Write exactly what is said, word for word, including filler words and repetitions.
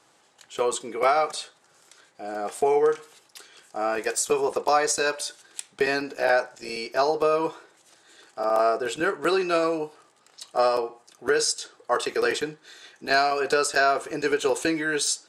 Shoulders can go out, uh, forward. Uh, you got swivel at the bicep, bend at the elbow. Uh, there's no, really no uh, wrist articulation. Now it does have individual fingers